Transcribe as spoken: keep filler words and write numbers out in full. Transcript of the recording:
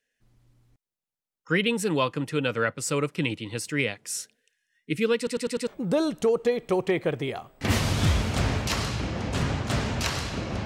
Greetings and welcome to another episode of Canadian History X. If you like to... Dil tote tote kar diya.